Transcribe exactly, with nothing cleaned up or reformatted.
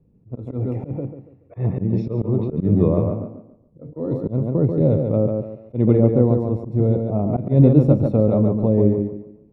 That was really good. Man, thank you so much. That means a lot. Of course, man. Of course, yeah. If, uh, if anybody out there wants to listen to it, um, at the end of this episode, I'm going to play